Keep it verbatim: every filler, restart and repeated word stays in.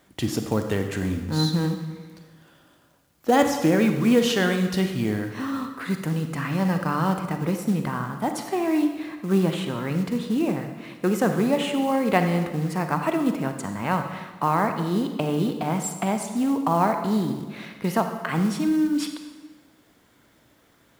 to support their dreams. Mm-hmm. That's very reassuring to hear. 그랬더니 다이아나가 대답을 했습니다. That's very reassuring to hear. 여기서 reassure이라는 동사가 활용이 되었잖아요. R E A S S U R E. 그래서 안심시키